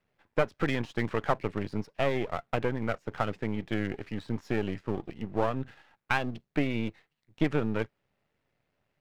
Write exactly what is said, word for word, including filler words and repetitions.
that's pretty interesting for a couple of reasons. A, I don't think that's the kind of thing you do if you sincerely thought that you won. And B, given the